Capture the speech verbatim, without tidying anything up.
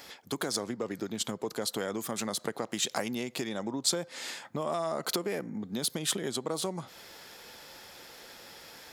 dokázal vybaviť do dnešného podcastu. Ja dúfam, že nás prekvapíš aj niekedy na budúce. No a kto vie, dnes sme išli aj s obrazom?